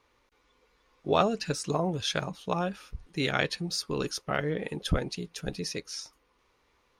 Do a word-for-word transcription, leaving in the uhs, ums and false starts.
While it has longer shelf life, the items will expire in twenty twenty-six.